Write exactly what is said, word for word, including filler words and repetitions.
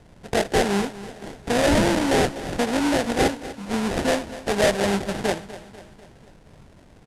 Takami quedó en la segunda gran división de la organización.